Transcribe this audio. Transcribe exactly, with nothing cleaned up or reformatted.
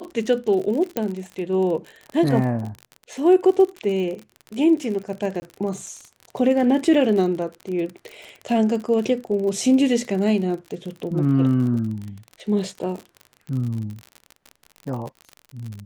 ってちょっと思ったんですけど、なんかええそういうことって現地の方が、まあ、すこれがナチュラルなんだっていう感覚は結構もう信じるしかないなってちょっとうー思ったりん。しました。うん。いや、うん。